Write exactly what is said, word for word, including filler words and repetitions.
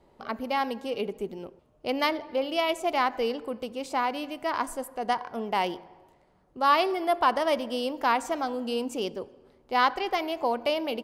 അഭിരാമിക്ക് എടുത്തിരുന്നു. എന്നാൽ വെള്ളിയാഴ്ച രാത്രിയിൽ കുട്ടിക്ക് ശാരീരിക അസ്വസ്ഥത ഉണ്ടായി. വായിൽ നിന്ന് പത വരികയും കാഴ്ച മങ്ങുകയും ചെയ്തു. രാത്രി തന്നെ കോട്ടയം മെഡിക്കൽ